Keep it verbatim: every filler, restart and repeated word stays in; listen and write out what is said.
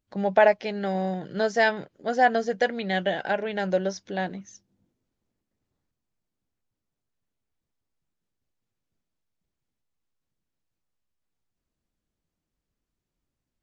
como para que no, no sean, o sea, no se terminan arruinando los planes.